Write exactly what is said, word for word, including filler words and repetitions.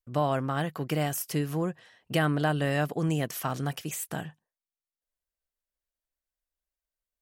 barmark och grästuvor, gamla löv och nedfallna kvistar.